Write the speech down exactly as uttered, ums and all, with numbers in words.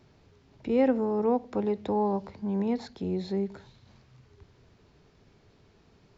первый урок политолог немецкий язык